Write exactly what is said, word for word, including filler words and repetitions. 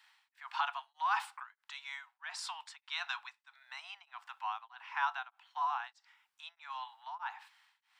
If you're part of a life group, do you wrestle together with the meaning of the Bible and how that applies in your life?